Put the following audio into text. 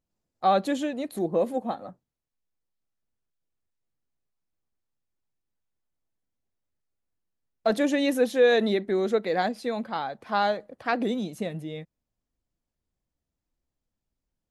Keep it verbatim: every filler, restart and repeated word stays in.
啊，就是你组合付款了。啊，就是意思是你比如说给他信用卡，他他给你现金。